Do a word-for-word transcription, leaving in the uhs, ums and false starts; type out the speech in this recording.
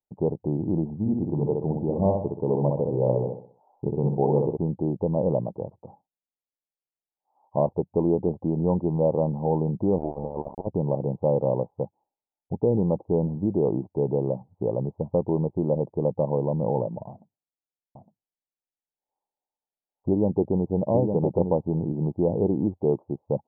kertyy yli viisikymmentä tuntia haastattelumateriaalia ja sen pohjalta syntyi tämä elämäkerta. Haastatteluja tehtiin jonkin verran Hollin työhuoneella Lapinlahden sairaalassa, mutta enimmäkseen videoyhteydellä siellä, missä satuimme sillä hetkellä tahoillamme olemaan. Kirjan tekemisen aikana tapasin ihmisiä eri yhteyksissä